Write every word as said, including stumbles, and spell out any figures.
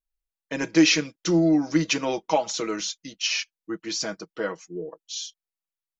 In addition, two regional councillors each represent a pair of wards.